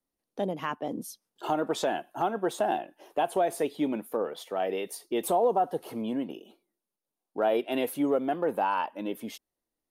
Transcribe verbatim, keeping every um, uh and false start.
then it happens. one hundred percent. one hundred percent. That's why I say human first, right? It's it's all about the community, right? And if you remember that, and if you